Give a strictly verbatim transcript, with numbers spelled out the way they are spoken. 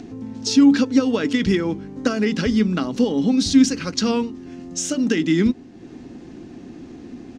超級優惠機票帶你體驗南方航空舒適客艙，新地點